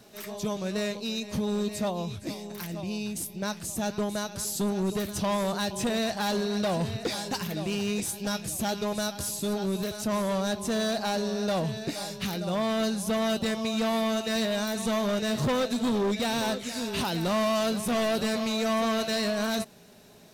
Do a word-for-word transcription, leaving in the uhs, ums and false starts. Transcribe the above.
جمله ای کوتاه، علیست مقصد و مقصود طاعت الله، علیست مقصد و مقصود طاعت الله. حلال زاد میان از آن خود گوید، حلال زاد میان از